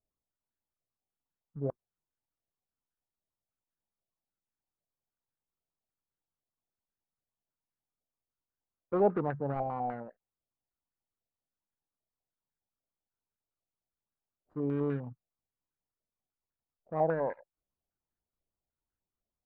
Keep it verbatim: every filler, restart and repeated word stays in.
Ya. ¿Tú qué opinas de la... Sí, claro,